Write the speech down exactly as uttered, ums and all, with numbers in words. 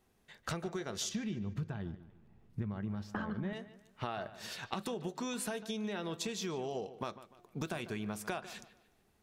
韓国映画のシュリーの舞台でもありましたよね。はい。あと僕最近ね、あのチェジュを、まあ、舞台といいますか